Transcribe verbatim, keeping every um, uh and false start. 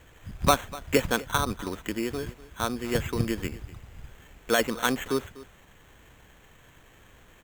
Was gestern Abend los gewesen ist, haben Sie ja schon gesehen. Gleich im Anschluss